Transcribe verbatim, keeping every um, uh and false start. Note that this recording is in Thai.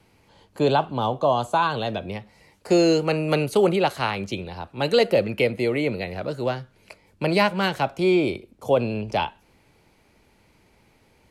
คือรับเหมาก่อสร้างอะไรแบบนี้คือมันมันสู้ที่ราคาจริงๆนะครับมันก็เลยเกิดเป็นเกม theory เหมือนกันครับก็คือว่ามันยากมากครับที่คนจะ